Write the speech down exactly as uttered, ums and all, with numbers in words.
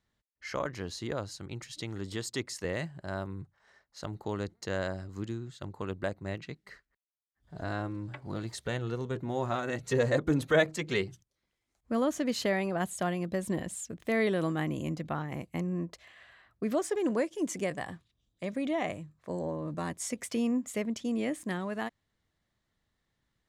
Sharjah. So yeah, some interesting logistics there. Um, some call it uh, voodoo, some call it black magic. Um, we'll explain a little bit more how that uh, happens practically. We'll also be sharing about starting a business with very little money in Dubai. And we've also been working together every day for about sixteen, seventeen years now without